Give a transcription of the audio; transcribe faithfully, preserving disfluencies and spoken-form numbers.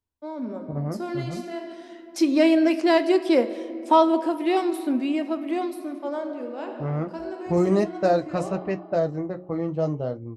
Tamam mı? Hı hı. Hı Sonra hı. işte ti yayındakiler diyor ki fal bakabiliyor musun? Büyü yapabiliyor musun falan diyorlar. Hı hı. Kadın da böyle Koyun et der, saçmalama diyor. kasap et derdinde, koyun can derdinde.